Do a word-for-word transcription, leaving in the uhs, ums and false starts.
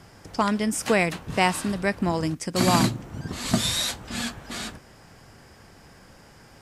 Plumbed and squared, fasten the brick molding to the wall.